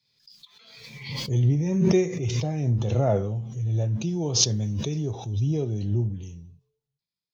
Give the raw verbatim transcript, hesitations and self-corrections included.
El vidente está enterrado en el antiguo cementerio judío de Lublin.